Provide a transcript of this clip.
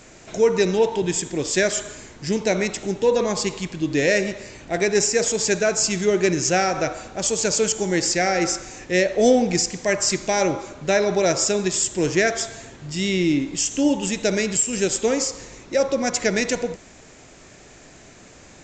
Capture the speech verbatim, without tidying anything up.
coordenou todo esse processo, juntamente com toda a nossa equipe do D R, agradecer a sociedade civil organizada, associações comerciais, eh, O N Gs que participaram da elaboração desses projetos, de estudos e também de sugestões, e automaticamente a população